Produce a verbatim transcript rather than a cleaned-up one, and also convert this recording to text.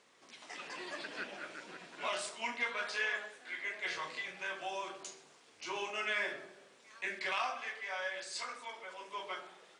और स्कूल के बच्चे क्रिकेट के शौकीन थे, वो जो उन्होंने इनकलाब लेके आए सड़कों पे, उनको मैं